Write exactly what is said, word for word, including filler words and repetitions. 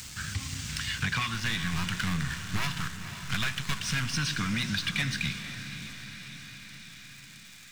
I called his agent, Walter Conner. Walter, I'd like to go up to San Francisco and meet Mister Kinski.